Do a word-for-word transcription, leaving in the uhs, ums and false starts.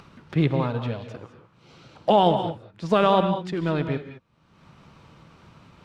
people out of jail too. All of them. Just let all two million people.